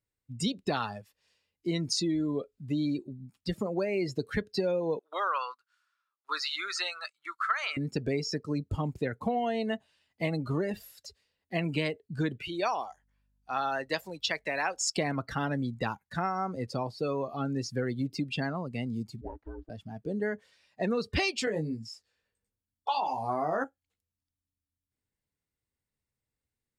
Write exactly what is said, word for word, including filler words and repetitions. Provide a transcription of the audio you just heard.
deep dive into the different ways the crypto world was using Ukraine to basically pump their coin and grift and get good P R. Uh, definitely check that out, scam economy dot com. It's also on this very YouTube channel. Again, youtube dot com slash Matt Binder. And those patrons are